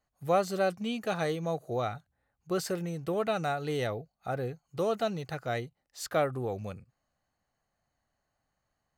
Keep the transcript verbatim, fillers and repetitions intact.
वाजरातनि गाहाय मावख'आ बोसोरनि द' दानआ लेहआव आरो द' दाननि थाखाय स्कार्दुआवमोन।